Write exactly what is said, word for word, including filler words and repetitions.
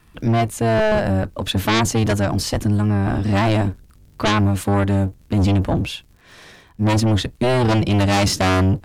met uh, observatie dat er ontzettend lange rijen kwamen voor de benzinepomps. Mensen moesten uren in de rij staan